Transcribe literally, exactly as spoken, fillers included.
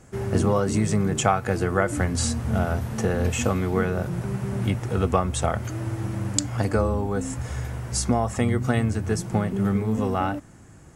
as well as using the chalk as a reference uh, to show me where the, the bumps are. I go with small finger planes at this point to remove a lot.